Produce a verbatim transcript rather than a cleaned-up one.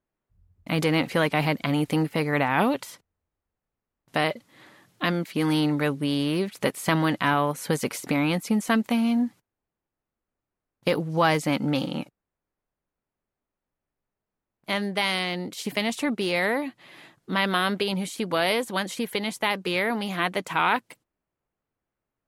I didn't feel like I had anything figured out, but I'm feeling relieved that someone else was experiencing something. It wasn't me. And then she finished her beer. My mom, being who she was, once she finished that beer and we had the talk,